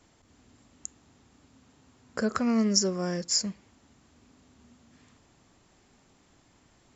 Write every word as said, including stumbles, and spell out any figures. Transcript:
как она называется